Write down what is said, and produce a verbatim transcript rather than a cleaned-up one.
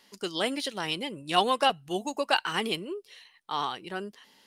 그 랭귀지 라인은 영어가 모국어가 아닌 어 이런